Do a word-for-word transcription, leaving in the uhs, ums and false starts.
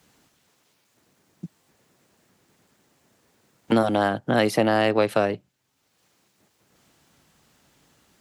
No, nada, nada dice nada de Wi-Fi.